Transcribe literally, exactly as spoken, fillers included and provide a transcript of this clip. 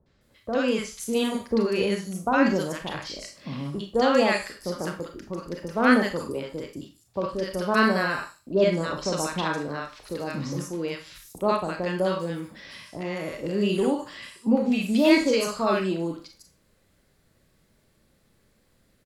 To jest film, który jest bardzo na czasie. Mhm. I to, jak są tam portretowane kobiety i portretowana jedna osoba czarna, która mhm. występuje w propagandowym e, reelu, mówi więcej o Hollywood